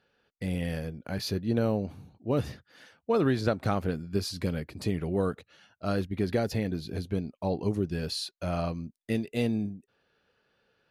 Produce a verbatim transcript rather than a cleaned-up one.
And I said, you know, one, one of the reasons I'm confident that this is going to continue to work uh, is because God's hand is, has been all over this. Um, and, and